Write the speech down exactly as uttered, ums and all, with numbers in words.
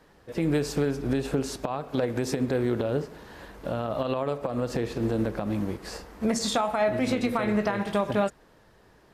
I think this will, this will spark, like this interview does, uh, a lot of conversations in the coming weeks. Mister Shroff, I appreciate you finding the time to talk to us.